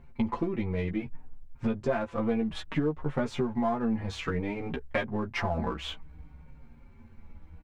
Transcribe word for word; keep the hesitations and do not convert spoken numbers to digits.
including, maybe, the death of an obscure professor of modern history named Edward Chalmers.